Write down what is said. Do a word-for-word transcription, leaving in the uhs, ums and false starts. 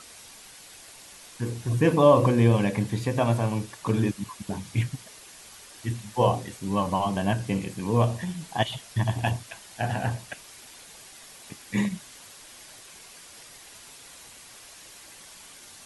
في في الصيف اه كل يوم، لكن في الشتاء مثلا ممكن كل اسبوع. اسبوع اسبوع بقعد انتن اسبوع عشان